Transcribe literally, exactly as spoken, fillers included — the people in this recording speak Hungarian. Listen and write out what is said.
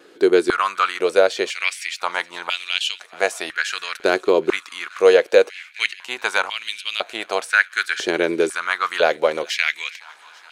Tövező randalírozás és rasszista megnyilvánulások veszélybe sodorták a brit-ír projektet, hogy kétezer-harmincban a két ország közösen rendezze meg a világbajnokságot.